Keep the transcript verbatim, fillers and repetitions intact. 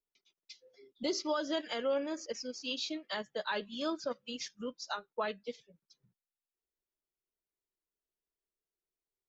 This was an erroneous association as the ideals of these groups are quite different.